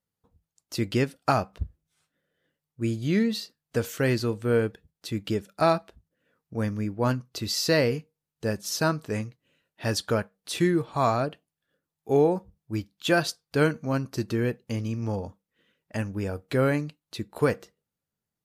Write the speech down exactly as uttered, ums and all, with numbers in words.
To give up. We use the phrasal verb to give up when we want to say that something has got too hard, or we just don't want to do it anymore and we are going to quit.